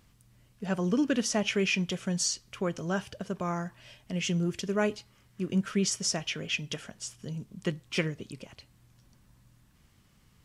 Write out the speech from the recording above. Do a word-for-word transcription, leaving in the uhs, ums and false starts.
You have a little bit of saturation difference toward the left of the bar, and as you move to the right, you increase the saturation difference, the, the jitter that you get.